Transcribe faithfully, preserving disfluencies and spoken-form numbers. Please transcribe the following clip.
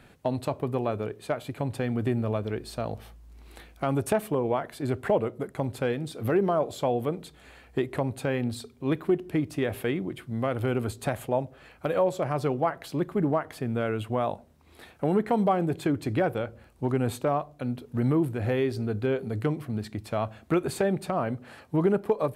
on top of the leather. It's actually contained within the leather itself. And the Teflo wax is a product that contains a very mild solvent. It contains liquid P T F E, which we might have heard of as Teflon, and it also has a wax, liquid wax in there as well. And when we combine the two together, we're going to start and remove the haze and the dirt and the gunk from this guitar, but at the same time, we're going to put a